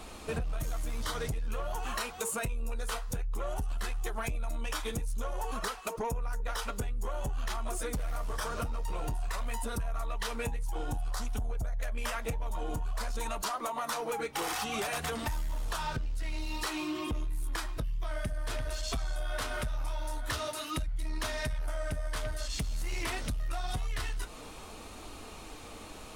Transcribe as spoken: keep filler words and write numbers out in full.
It a thing I seen sure they get low. Ain't the same when it's up that close. Make it rain, I'm making it snow. Work the pole, I got the bang roll. I'ma say that I prefer them no clothes. I'm into that, I love women exposed. She threw it back at me, I gave her more. Cash ain't a problem, I know where it goes. She had them apple bottom boots with the fur. The whole club was looking at her. She hit the floor.